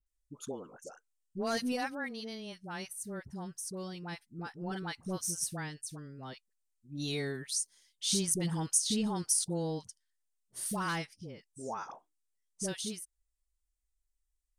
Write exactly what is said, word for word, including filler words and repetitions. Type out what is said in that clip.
homeschooling my son. Well, if you ever need any advice for homeschooling, my, my one of my closest friends from like years, she's been home. She homeschooled five kids. Wow. So she's